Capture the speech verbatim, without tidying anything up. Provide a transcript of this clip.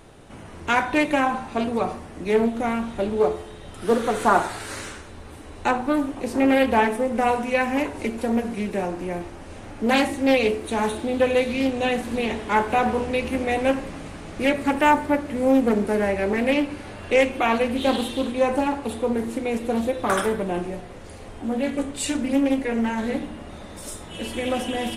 आटे का हलवा, गेहूं का हलवा, गुड़ प्रसाद। अब इसमें मैंने ड्राई फ्रूट डाल दिया है, एक चम्मच घी डाल दिया। न इसमें चाशनी डलेगी, न इसमें आटा बुनने की मेहनत, ये फटाफट यूं ही बनता जाएगा। मैंने एक पार्ले-जी का बिस्कुट लिया था, उसको मिक्सी में इस तरह से पाउडर बना लिया। मुझे कुछ भी नहीं करना है इसमें, बस मैं